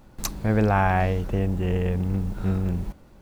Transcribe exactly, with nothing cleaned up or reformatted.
ไม่เป็นไรเย็นๆอืม